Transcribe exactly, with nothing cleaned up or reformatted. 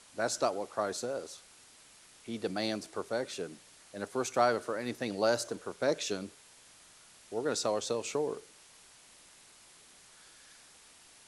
That's not what Christ says. He demands perfection. And if we're striving for anything less than perfection, we're going to sell ourselves short.